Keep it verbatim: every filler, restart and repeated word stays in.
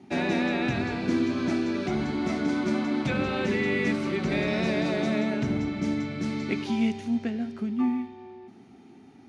de l'éphémère. Et qui êtes-vous, belle inconnue?